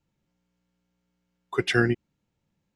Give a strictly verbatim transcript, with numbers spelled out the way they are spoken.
quaternary